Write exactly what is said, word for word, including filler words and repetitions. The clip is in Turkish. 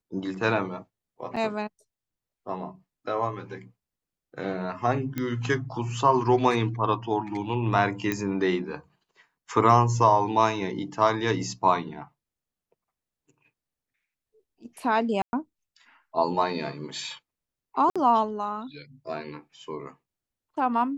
İngiltere mi? Batı. Evet. Tamam. Devam edelim. Ee, hangi ülke Kutsal Roma İmparatorluğu'nun merkezindeydi? Fransa, Almanya, İtalya, İspanya. İtalya. Almanya'ymış. Allah Allah. Aynen soru. Tamam.